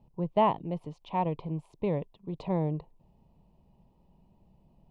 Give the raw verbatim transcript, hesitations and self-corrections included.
With that, Missus Chatterton's spirit returned.